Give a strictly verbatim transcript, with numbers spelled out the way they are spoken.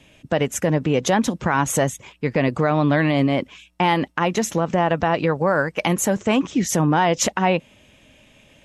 but it's going to be a gentle process. You're going to grow and learn in it. And I just love that about your work. And so thank you so much. I